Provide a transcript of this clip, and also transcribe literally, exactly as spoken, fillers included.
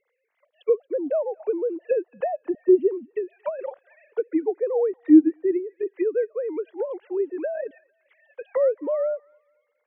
No one says that decision is final, but people can always sue the city if they feel their claim was wrongfully denied. As far as Mara,